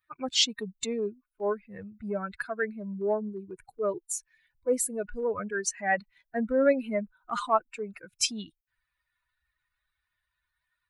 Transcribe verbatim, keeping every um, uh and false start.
not much she could do for him beyond covering him warmly with quilts, placing a pillow under his head, and brewing him a hot drink of tea.